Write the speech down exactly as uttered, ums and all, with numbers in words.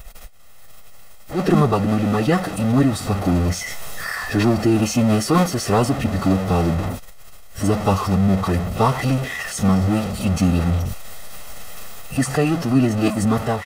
Утром обогнули маяк, и море успокоилось. Желтое весеннее солнце сразу припекло палубу. Запахло мокрой паклей, смолой и деревом. Из кают вылезли измотавшие